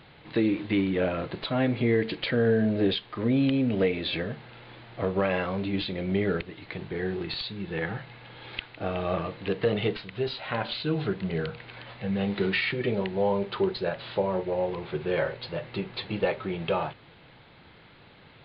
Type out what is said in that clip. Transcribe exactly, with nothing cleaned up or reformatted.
the the uh, the time here to turn this green laser around using a mirror that you can barely see there, uh, that then hits this half-silvered mirror and then goes shooting along towards that far wall over there to that to be that green dot.